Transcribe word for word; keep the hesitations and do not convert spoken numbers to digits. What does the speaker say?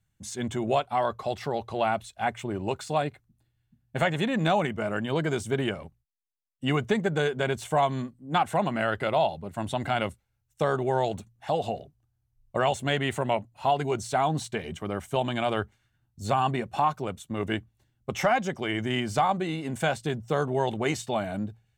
into what our cultural collapse actually looks like. In fact, if you didn't know any better and you look at this video, you would think that the, that it's from, not from America at all, but from some kind of third world hellhole, or else maybe from a Hollywood soundstage where they're filming another zombie apocalypse movie. But tragically, the zombie-infested third world wasteland